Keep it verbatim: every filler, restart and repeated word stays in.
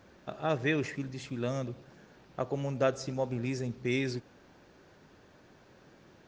a, a ver os filhos desfilando, a comunidade se mobiliza em peso.